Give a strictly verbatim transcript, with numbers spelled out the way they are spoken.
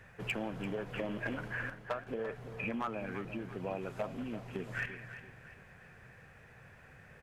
Chon dinga chon and that the Himalayan reduced about the